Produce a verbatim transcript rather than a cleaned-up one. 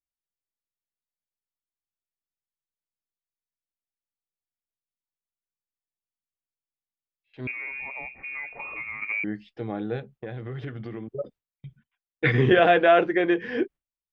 Şimdi büyük ihtimalle yani böyle bir durumda yani artık hani